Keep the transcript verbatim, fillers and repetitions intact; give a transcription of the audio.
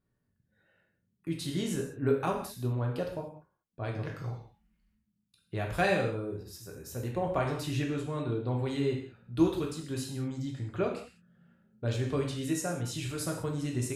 utilise le out de mon M K trois, par exemple. D'accord. Et après, euh, ça, ça dépend. Par exemple, si j'ai besoin de, d'envoyer d'autres types de signaux MIDI qu'une cloque, bah, je ne vais pas utiliser ça. Mais si je veux synchroniser des séquences,